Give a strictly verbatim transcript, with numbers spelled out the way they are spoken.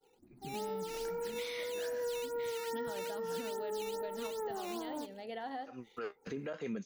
Nó hồi xong quên quên không tôi không nhớ gì mấy cái đó hết. Tiếp đó thì mình